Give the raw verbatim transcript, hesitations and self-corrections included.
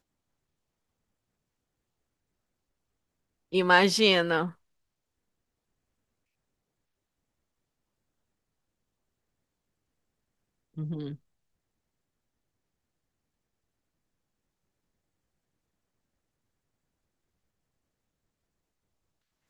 Imagino. Uhum.